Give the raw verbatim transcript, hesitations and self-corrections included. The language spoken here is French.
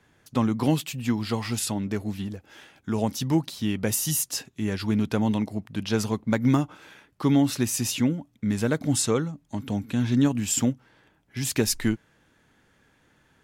Dans le grand studio George Sand d'Hérouville, Laurent Thibault, qui est bassiste et a joué notamment dans le groupe de jazz rock Magma, commence les sessions, mais à la console, en tant qu'ingénieur du son, jusqu'à ce que...